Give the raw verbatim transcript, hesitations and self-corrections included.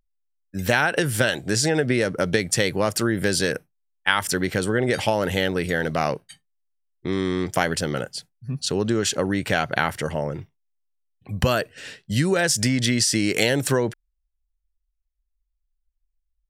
that event, this is going to be a, a big take. We'll have to revisit after because we're going to get Holland Handley here in about mm, five or ten minutes. Mm-hmm. So we'll do a, a recap after Holland. But U S D G C Anthro